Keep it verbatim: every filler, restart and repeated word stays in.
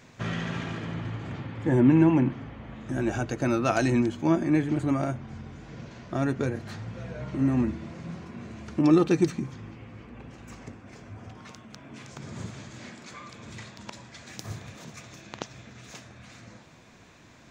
فيها منهم من يعني حتى كان ضاع عليه المسبوع ينجم يخدم مع مع ريبارات منهم من هما اللوطة كيف كيف.